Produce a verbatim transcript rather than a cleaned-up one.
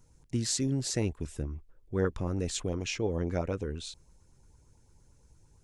These soon sank with them, whereupon they swam ashore and got others.